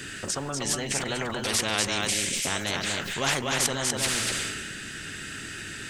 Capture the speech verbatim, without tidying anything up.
تصمم ازاي في خلال ربع ساعة دي؟ يعني واحد مثلا